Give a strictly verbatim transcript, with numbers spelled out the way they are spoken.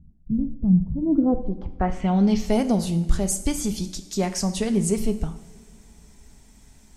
L'estampe chromographique passait en effet dans une presse spécifique qui accentuait les effets peints.